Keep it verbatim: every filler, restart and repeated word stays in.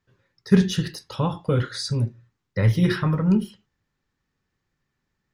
Тэр чигт тоохгүй орхисон далий хамар нь л